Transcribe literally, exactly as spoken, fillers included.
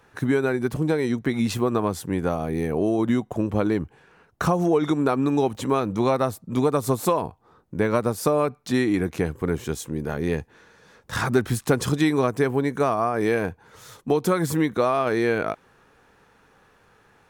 급여 날인데 통장에 육백이십 원 남았습니다. 예, 오육공팔 님. 카후 월급 남는 거 없지만 누가 다 누가 다 썼어? 내가 다 썼지. 이렇게 보내주셨습니다. 예, 다들 비슷한 처지인 것 같아요. 보니까 예, 뭐 어떡하겠습니까? 예.